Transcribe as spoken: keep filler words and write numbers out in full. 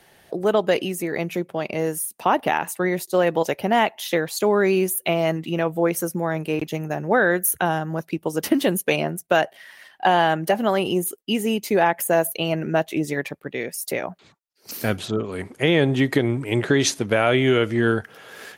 A little bit easier entry point is podcast, where you're still able to connect, share stories, and, you know, voice is more engaging than words um, with people's attention spans, but um, definitely easy, easy to access and much easier to produce too. Absolutely. And you can increase the value of your